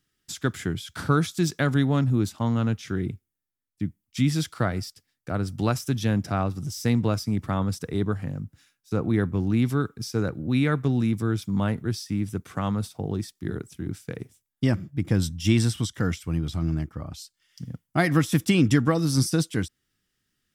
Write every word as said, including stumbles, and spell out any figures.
scriptures. Cursed is everyone who is hung on a tree. Through Jesus Christ, God has blessed the Gentiles with the same blessing he promised to Abraham, so that we are believer, so that we are believers might receive the promised Holy Spirit through faith. Yeah, because Jesus was cursed when he was hung on that cross. Yeah. All right, verse fifteen, dear brothers and sisters,